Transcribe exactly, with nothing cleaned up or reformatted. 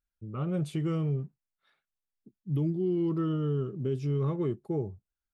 나는 지금 농구를 매주 하고 있고,